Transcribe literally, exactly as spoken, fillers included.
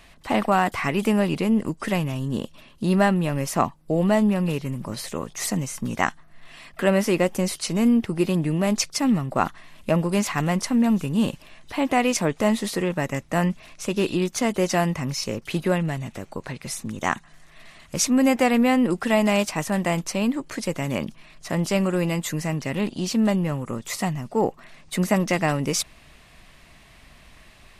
팔과 다리 등을 잃은 우크라이나인이 이만 명에서 오만 명에 이르는 것으로 추산했습니다. 그러면서 이 같은 수치는 독일인 육만 칠천명과 영국인 사만 천명 등이 팔다리 절단 수술을 받았던 세계 일 차 대전 당시에 비교할 만하다고 밝혔습니다. 신문에 따르면 우크라이나의 자선단체인 후프재단은 전쟁으로 인한 중상자를 이십만 명으로 추산하고 중상자 가운데